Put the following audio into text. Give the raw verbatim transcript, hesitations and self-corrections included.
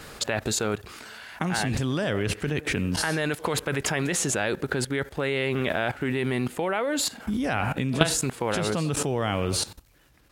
episode. And some and, hilarious predictions. And then, of course, by the time this is out, because we are playing uh, Hrudim in four hours? Yeah, in less just, than four just hours. Just under four hours.